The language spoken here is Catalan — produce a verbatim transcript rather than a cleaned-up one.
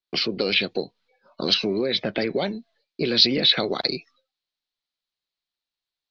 al sud del Japó, el sud-oest de Taiwan i les illes Hawaii.